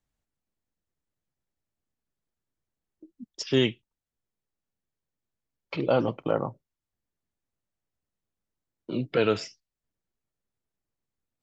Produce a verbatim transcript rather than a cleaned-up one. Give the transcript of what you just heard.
Sí, claro, claro. Pero, s-